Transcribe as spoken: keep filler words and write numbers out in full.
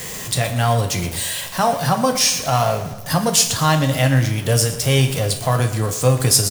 technology. How how much uh, how much time and energy does it take as part of your focus as